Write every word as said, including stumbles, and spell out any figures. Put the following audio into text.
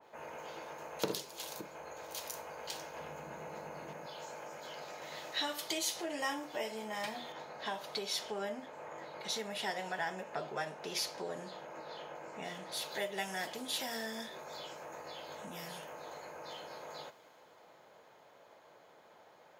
Half teaspoon lang, pwede na. Half teaspoon. Kasi masyadong marami pag one teaspoon. Yan. Spread lang natin siya. Yan.